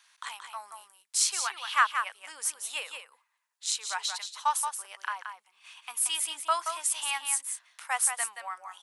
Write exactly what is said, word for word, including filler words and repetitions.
I'm only too unhappy at losing you. She rushed impulsively at Ivan, and seizing both his hands, pressed them warmly.